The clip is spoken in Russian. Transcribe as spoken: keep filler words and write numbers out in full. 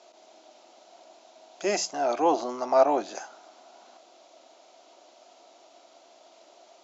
песня роза на морозе.